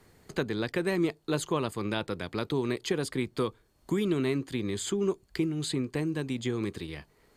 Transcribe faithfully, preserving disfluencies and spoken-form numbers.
dell'Accademia, la scuola fondata da Platone, c'era scritto: qui non entri nessuno che non si intenda di geometria.